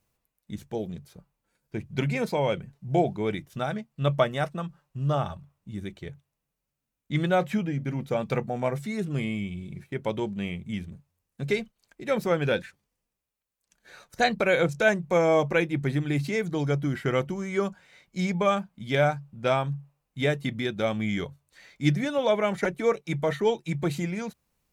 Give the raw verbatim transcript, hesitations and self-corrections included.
исполнится. То есть, другими словами, Бог говорит с нами на понятном нам языке. Именно отсюда и берутся антропоморфизмы и все подобные измы. Окей? Идем с вами дальше. Встань, встань по, пройди по земле сей в долготу и широту ее, ибо я дам, я тебе дам ее. И двинул Авраам шатер, и пошел, и поселился